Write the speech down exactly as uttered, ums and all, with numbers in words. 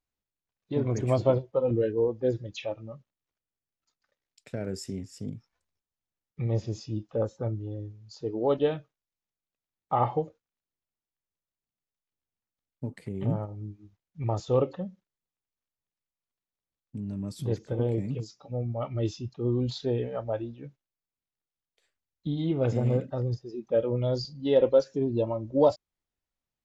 Y es mucho más fácil para luego desmechar, ¿no? Claro, sí, sí. Necesitas también cebolla, ajo, Ok. am, mazorca, Una de esta mazorca, ok. de que es como ma- maicito dulce amarillo. Y vas a, ne- Eh, a necesitar unas hierbas que se llaman guas.